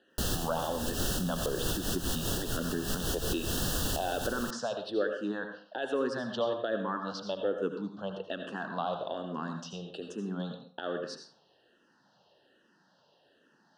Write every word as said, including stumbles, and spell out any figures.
round numbers, two fifty, three hundred, three fifty. Uh, but I'm excited you are here. As always, I'm joined by a marvelous member of the Blueprint MCAT Live online team, continuing our discussion.